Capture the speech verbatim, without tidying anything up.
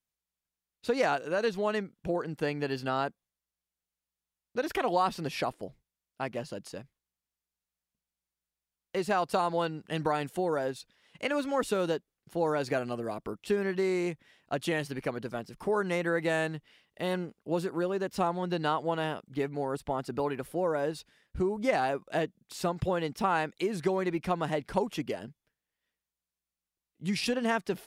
So, yeah, that is one important thing that is not, that is kind of lost in the shuffle, I guess I'd say, is how Tomlin and Brian Flores, and it was more so that Flores got another opportunity, a chance to become a defensive coordinator again, and was it really that Tomlin did not want to give more responsibility to Flores, who, yeah, at some point in time is going to become a head coach again? You shouldn't have to